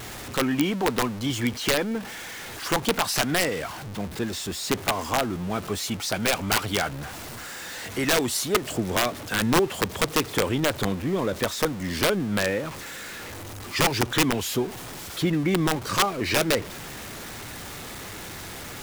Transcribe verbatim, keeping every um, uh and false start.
École libre dans le dix-huitième, flanquée par sa mère, dont elle se séparera le moins possible, sa mère Marianne. Et là aussi, elle trouvera un autre protecteur inattendu en la personne du jeune maire, Georges Clemenceau, qui ne lui manquera jamais.